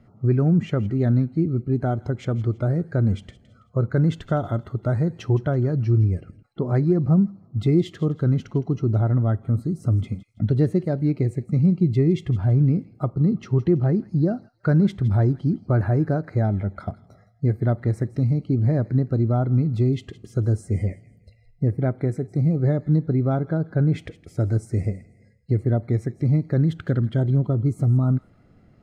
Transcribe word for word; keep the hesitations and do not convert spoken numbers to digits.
विलोम शब्द यानी कि विपरीतार्थक शब्द होता है कनिष्ठ, और कनिष्ठ का अर्थ होता है छोटा या जूनियर। तो आइए अब हम ज्येष्ठ और कनिष्ठ को कुछ उदाहरण वाक्यों से समझें। तो जैसे कि आप ये कह सकते हैं कि ज्येष्ठ भाई ने अपने छोटे भाई या कनिष्ठ भाई की पढ़ाई का ख्याल रखा, या फिर आप कह सकते हैं कि वह अपने परिवार में ज्येष्ठ सदस्य है, या फिर आप कह सकते हैं वह अपने परिवार का कनिष्ठ सदस्य है, या फिर आप कह सकते हैं कनिष्ठ कर्मचारियों का भी सम्मान